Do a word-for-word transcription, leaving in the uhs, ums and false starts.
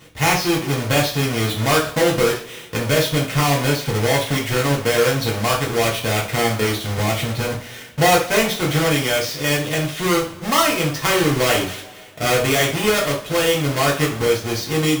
Passive investing is Mark Holbert, investment columnist for the Wall Street Journal, Barron's, and Market Watch dot com based in Washington. Mark, thanks for joining us. And, and for my entire life, uh, the idea of playing the market was this image